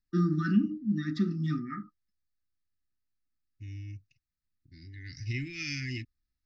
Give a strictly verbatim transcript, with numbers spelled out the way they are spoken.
Tư vấn nói chung nhiều lắm. Ừ. Hiếu